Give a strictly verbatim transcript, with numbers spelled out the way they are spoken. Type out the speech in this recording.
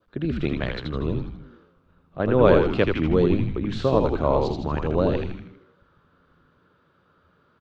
Good evening, Maximilian. I know I have kept you waiting, but you saw the cause of my delay.